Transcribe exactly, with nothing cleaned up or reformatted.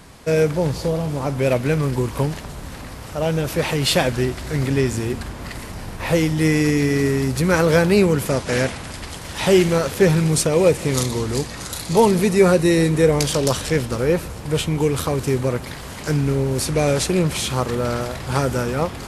أه بون صورة معبرة بلا ما نقولكم. رانا في حي شعبي انجليزي، حي اللي يجمع الغني والفقير، حي ما فيه المساواة كيما نقولوا. بون الفيديو هذه نديروها ان شاء الله خفيف ظريف باش نقول لخوتي برك انه سبعة وعشرين في الشهر هذايا